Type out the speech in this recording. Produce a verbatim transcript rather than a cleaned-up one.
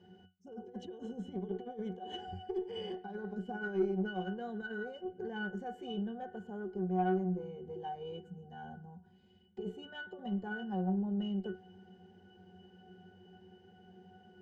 Sospechoso, sí, ¿por qué me evita? Algo ha pasado ahí, no, no, más bien, la, o sea, sí, no me ha pasado que me hablen de, de la ex ni nada, no. Que sí me han comentado en algún momento